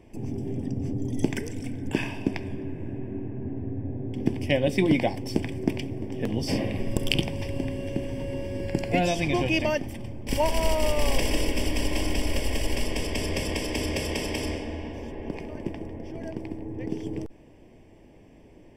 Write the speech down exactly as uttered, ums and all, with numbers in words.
Okay, let's see what you got. Hills. It's uh, spooky month! Whoa!